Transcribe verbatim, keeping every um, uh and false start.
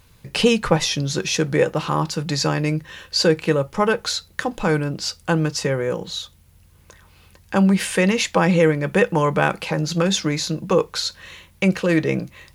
Key questions that should be at the heart of designing circular products, components and materials. And we finish by hearing a bit more about Ken's most recent books, including